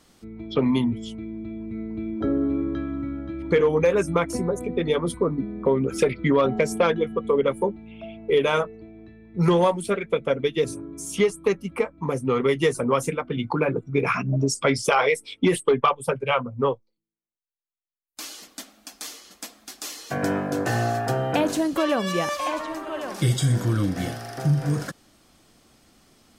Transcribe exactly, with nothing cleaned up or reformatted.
son niños. Pero una de las máximas que teníamos con, con Sergio Iván Castaño, el fotógrafo, era: no vamos a retratar belleza, sí estética, más no belleza, no hacer la película de los grandes paisajes y después vamos al drama, no. Hecho en Colombia. Hecho en Colombia. Hecho en Colombia. Un podcast